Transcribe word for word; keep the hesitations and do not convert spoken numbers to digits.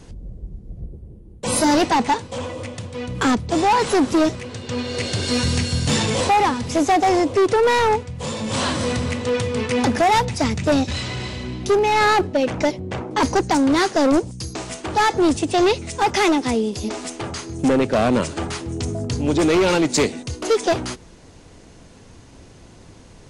Sorry पापा, आप तो बहुत जिद्दी है, पर आपसे ज्यादा जिद्दी तो मैं हूँ। अगर आप चाहते हैं कि मैं यहाँ बैठकर आपको तंग ना करूँ, तो आप नीचे चले और खाना खा लीजिए। मैंने कहा ना, मुझे नहीं आना नीचे। ठीक है।